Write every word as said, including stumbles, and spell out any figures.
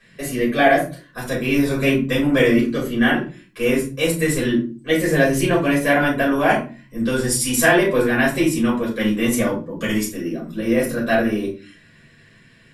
y declaras hasta que dices, ok, tengo un veredicto final, que es, este es el, este es el asesino con este arma en tal lugar, entonces si sale, pues ganaste, y si no, pues penitencia o, o perdiste, digamos. La idea es tratar de